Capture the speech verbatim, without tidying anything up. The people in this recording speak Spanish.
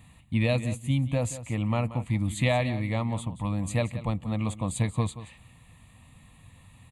ideas distintas que el marco fiduciario, digamos, o prudencial que pueden tener los consejos